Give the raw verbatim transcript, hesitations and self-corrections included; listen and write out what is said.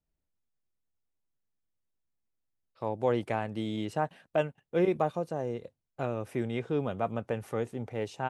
เขาบริการดีใช่เป็นเอ้ยบัสเข้าใจเอ่อฟีลนี้คือเหมือนแบบมันเป็น first impression